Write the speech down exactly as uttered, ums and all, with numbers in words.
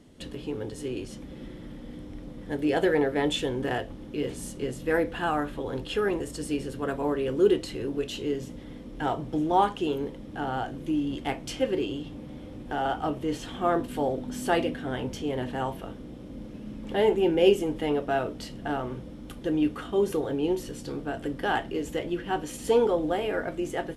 to the human disease. And the other intervention that is, is very powerful in curing this disease is what I've already alluded to, which is uh, blocking uh, the activity uh, of this harmful cytokine T N F alpha. I think the amazing thing about um, the mucosal immune system, about the gut, is that you have a single layer of these epithelial